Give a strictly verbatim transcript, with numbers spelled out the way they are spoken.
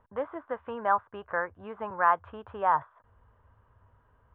This is the female speaker using R A D T T S.